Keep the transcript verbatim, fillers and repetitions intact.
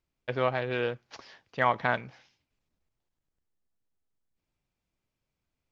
来说还是挺好看的。